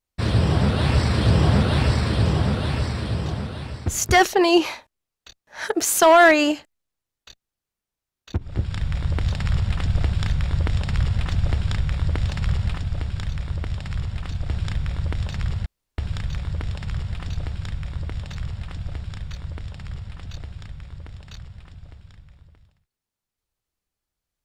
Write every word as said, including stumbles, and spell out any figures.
Stephanie, I'm sorry.